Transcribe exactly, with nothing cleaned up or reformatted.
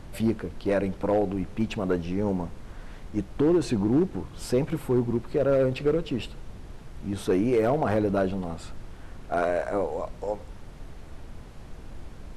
Fica, que era em prol do impeachment da Dilma, e todo esse grupo sempre foi o grupo que era antigarotista. Isso aí é uma realidade nossa.